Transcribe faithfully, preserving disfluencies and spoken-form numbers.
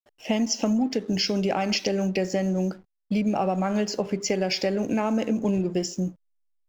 Fans vermuteten schon die Einstellung der Sendung, blieben aber mangels offizieller Stellungnahme im Ungewissen.